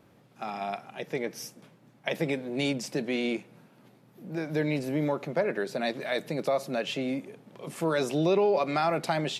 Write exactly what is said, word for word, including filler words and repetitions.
Uh, I think it's, I think it needs to be, th- there needs to be more competitors, and I, I think it's awesome that she, for as little amount of time as she